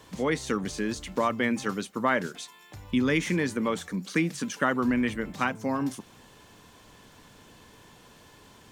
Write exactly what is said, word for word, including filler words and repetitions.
voice services to broadband service providers. Elation is the most complete subscriber management platform for